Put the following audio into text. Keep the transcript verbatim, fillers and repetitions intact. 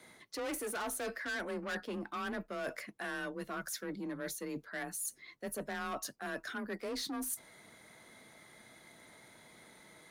Joyce is also currently working on a book uh, with Oxford University Press that's about uh, congregational